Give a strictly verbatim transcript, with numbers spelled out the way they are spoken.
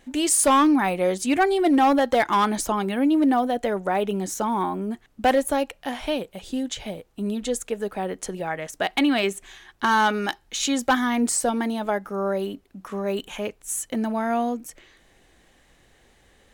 these songwriters, you don't even know that they're on a song. You don't even know that they're writing a song, but it's like a hit, a huge hit, and you just give the credit to the artist. But anyways, um, she's behind so many of our great, great hits in the world.